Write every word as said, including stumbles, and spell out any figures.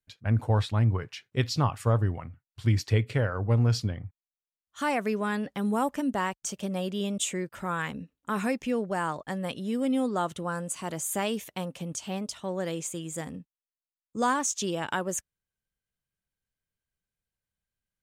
and coarse language. It's not for everyone. Please take care when listening. Hi everyone, and welcome back to Canadian True Crime. I hope you're well and that you and your loved ones had a safe and content holiday season. Last year, I was